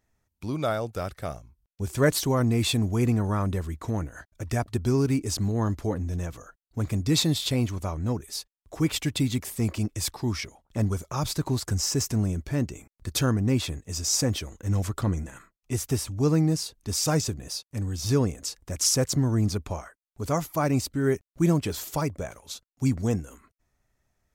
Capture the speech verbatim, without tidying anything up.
Blue Nile dot com. With threats to our nation waiting around every corner, adaptability is more important than ever. When conditions change without notice, quick strategic thinking is crucial. And with obstacles consistently impending, determination is essential in overcoming them. It's this willingness, decisiveness, and resilience that sets Marines apart. With our fighting spirit, we don't just fight battles, we win them.